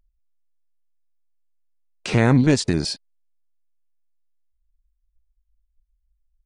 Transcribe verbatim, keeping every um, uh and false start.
Cam Vistas.